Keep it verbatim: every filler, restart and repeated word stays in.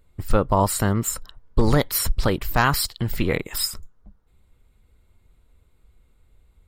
In football sims, Blitz played fast and furious.